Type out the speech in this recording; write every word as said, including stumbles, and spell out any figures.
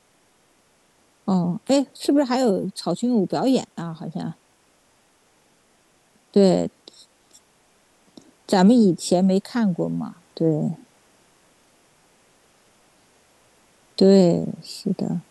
哦，哎，是不是还有草裙舞表演啊？好像。对，咱们以前没看过嘛。对，对，是的。